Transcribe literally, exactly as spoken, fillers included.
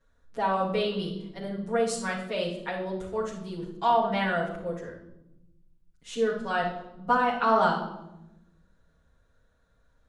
Thou obey me, and embrace my faith, I will torture thee with all manner of torture." She replied, "By Allah!"